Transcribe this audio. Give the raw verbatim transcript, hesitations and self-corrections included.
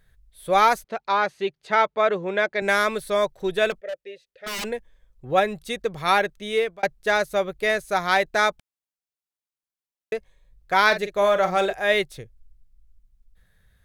स्वास्थ्य आ शिक्षा पर हुनक नामसँ खुजल प्रतिष्ठान वञ्चित भारतीय बच्चासभकेँ सहायता प्रदान करैत काज कऽ रहल अछि।